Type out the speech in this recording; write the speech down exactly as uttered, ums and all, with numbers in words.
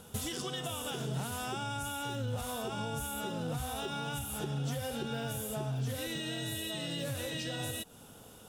میخونی با من الله جل و علا